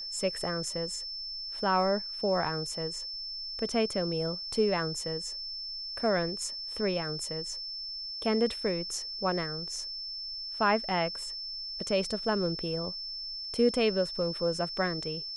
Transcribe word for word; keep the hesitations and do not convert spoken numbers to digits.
six ounces. Flour, four ounces. Potato meal, two ounces. Currants, three ounces. Candied fruits, one ounce. five eggs. A taste of lemon peel. two tablespoonfuls of brandy.